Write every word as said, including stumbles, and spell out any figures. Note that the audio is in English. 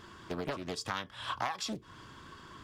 we do this time. I actually